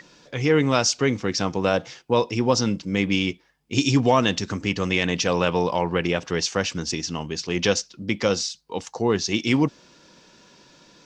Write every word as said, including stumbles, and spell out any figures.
Hearing last spring, for example, that, well, he wasn't maybe, he, he wanted to compete on the N H L level already after his freshman season, obviously, just because, of course, he, he would